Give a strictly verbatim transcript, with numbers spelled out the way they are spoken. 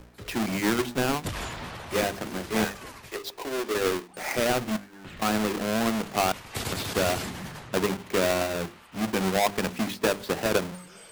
two years now. Yeah, something like that. It's cool to have you finally on the podcast. Uh, I think uh, you've been walking a few steps ahead of me.